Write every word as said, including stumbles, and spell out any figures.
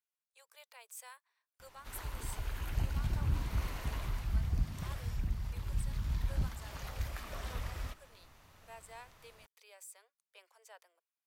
इउक्रेटाइड्सआ गोबां सानसिम गोबां दावहाफोर आरो बेफोरजों लोरबां जादोंमोन। रमानिफोरनि राजा डेमेट्रियासजों बेंखनजादोंमोन।